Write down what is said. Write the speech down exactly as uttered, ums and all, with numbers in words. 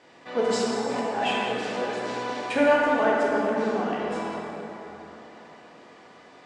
With a small flash of interest, turn out the lights and open your mind.